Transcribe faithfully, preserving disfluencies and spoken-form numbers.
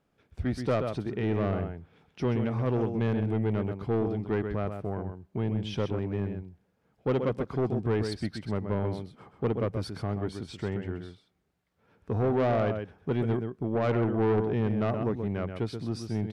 Three stops to the A-line, joining a huddle of men and women on the cold and gray platform, wind shuttling in. What about the cold embrace speaks to my bones? What about this Congress of strangers? The whole ride, letting the, the wider world in, not looking up, just listening